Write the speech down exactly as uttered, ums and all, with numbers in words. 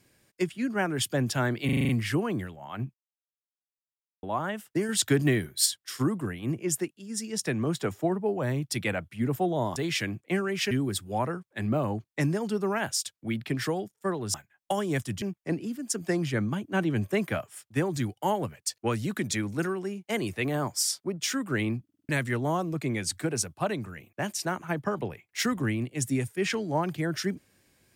If you'd rather spend time enjoying your lawn alive, there's good news. TruGreen is the easiest and most affordable way to get a beautiful lawn. Aeration do is water and mow, and they'll do the rest. Weed control, fertilization. All you have to do, and even some things you might not even think of. They'll do all of it, while you can do literally anything else. With TruGreen, you can have your lawn looking as good as a putting green. That's not hyperbole. TruGreen is the official lawn care treatment